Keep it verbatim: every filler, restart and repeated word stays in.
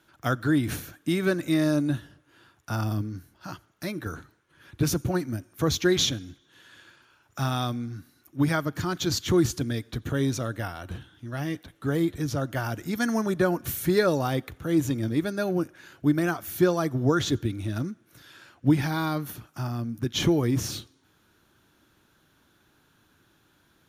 our grief, even in um, huh, anger, disappointment, frustration. Um, we have a conscious choice to make to praise our God, right? Great is our God. Even when we don't feel like praising him, even though we, we may not feel like worshiping him, we have um, the choice